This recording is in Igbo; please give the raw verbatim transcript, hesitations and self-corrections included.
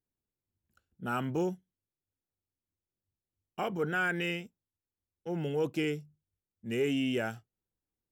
Na mbụ, ọ bụ naanị ụmụ nwoke na-eyi ya.